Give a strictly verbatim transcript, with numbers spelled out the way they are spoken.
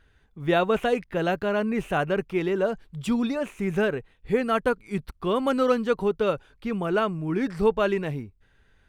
व्यावसायिक कलाकारांनी सादर केलेलं ज्युलियस सीझर हे नाटक इतकं मनोरंजक होतं की मला मुळीच झोप आली नाही.